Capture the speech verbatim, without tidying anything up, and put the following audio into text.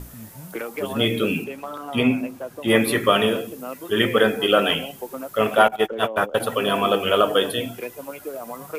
creo que ahora el tema T M C पाणी वेळेपर्यंत दिला नाही, कारण का पाण्याचं पाणी आम्हाला मिळाला पाहिजे.